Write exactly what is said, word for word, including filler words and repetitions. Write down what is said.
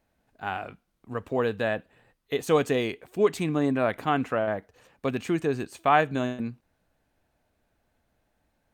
uh, reported that it, so it's a fourteen million dollars contract, but the truth is it's five million dollars